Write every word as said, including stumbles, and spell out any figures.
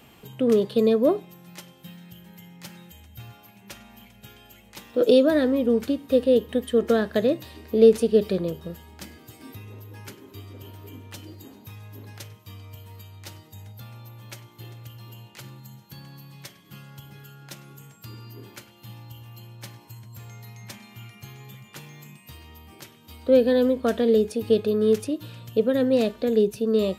একটু মেখে নেব। তো এবার আমি রুটির থেকে একটু ছোট আকারের লেচি কেটে নেব। তো এখানে আমি কটা লেচি কেটে নিয়েছি। এবার আমি একটা লেচি নিয়ে